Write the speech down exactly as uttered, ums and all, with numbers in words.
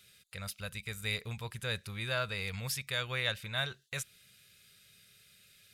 que nos platiques de un poquito de tu vida de música, güey. Al final es